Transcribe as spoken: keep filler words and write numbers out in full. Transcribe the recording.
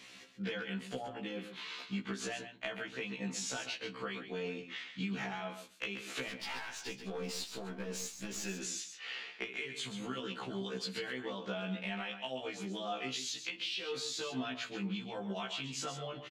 They're informative. You present everything in such a great way. You have a fantastic voice for this. This is, it's really cool. It's very well done. And I always love, it, it shows so much when you are watching someone